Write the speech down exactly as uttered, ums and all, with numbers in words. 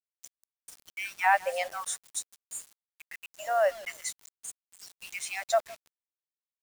ella teniendo sus permitido desde sus dieciocho